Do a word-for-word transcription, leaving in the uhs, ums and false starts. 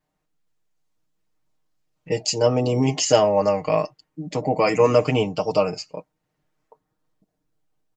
え、ちなみにミキさんはなんか、どこかいろんな国に行ったことあるんですか？